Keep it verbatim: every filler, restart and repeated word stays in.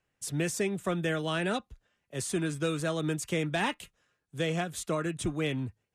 missing from their lineup. As soon as those elements came back, they have started to win